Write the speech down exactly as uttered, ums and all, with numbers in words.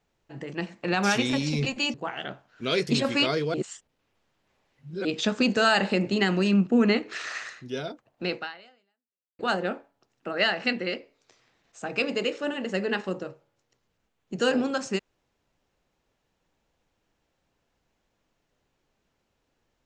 No es- La Mona Lisa es Sí, chiquitita, cuadro. no, y Y yo fui, significaba igual. y yo fui toda Argentina muy impune, ¿Ya? me paré adelante del cuadro, rodeada de gente, ¿eh? Saqué mi teléfono y le saqué una foto. Y todo el Oh, mundo se